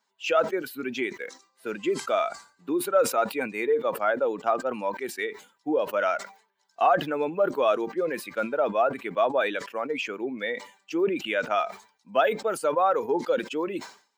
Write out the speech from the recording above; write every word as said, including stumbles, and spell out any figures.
शातिर सुरजीत। सुरजीत का दूसरा साथी अंधेरे का फायदा उठाकर मौके से हुआ फरार। आठ नवंबर को आरोपियों ने सिकंदराबाद के बाबा इलेक्ट्रॉनिक शोरूम में चोरी किया था। बाइक पर सवार होकर चोरी